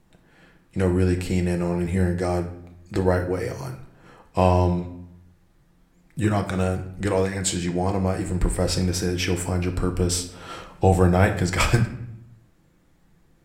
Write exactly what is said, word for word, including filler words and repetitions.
you know, really keying in on and hearing God the right way on. Um, you're not going to get all the answers you want. I'm not even professing to say that you'll find your purpose overnight, because God